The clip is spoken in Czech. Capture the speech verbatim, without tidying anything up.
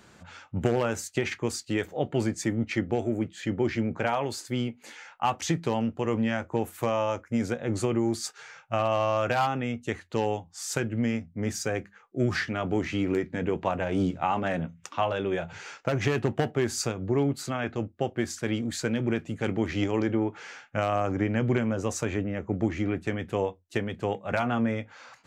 bolest, těžkosti, je v opozici vůči Bohu, vůči Božímu království a přitom, podobně jako v knize Exodus, rány těchto sedmi misek už na Boží lid nedopadají. Amen. Haleluja. Takže je to popis budoucna, je to popis, který už se nebude týkat Božího lidu, kdy nebudeme zasaženi jako Boží lid těmito, těmito ranami.